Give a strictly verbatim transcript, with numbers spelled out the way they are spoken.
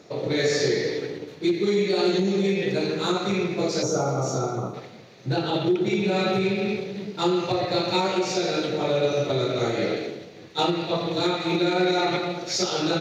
Prese, ito'y layunin ng ating pagsasama-sama na abutin natin ang pagkakaisa ng pananampalataya, ang pagkakilala sa anak